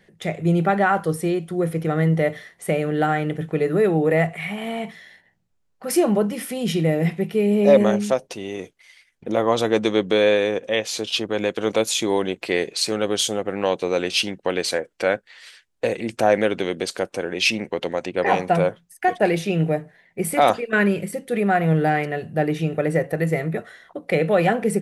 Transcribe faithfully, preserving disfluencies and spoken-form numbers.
Cioè, vieni pagato se tu effettivamente sei online per quelle due ore. Eh, così è un po' difficile Eh, ma perché... infatti la cosa che dovrebbe esserci per le prenotazioni è che se una persona prenota dalle cinque alle sette, eh, il timer dovrebbe scattare alle cinque Scatta, automaticamente. scatta alle Perché... cinque e se tu Ah, rimani, e se tu rimani online al- dalle cinque alle sette, ad esempio, ok, poi anche se